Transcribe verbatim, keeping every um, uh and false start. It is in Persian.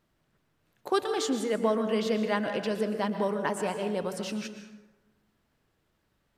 کدومشون زیر بارون رژه میرن و اجازه میدن بارون از یقه لباسشون ش...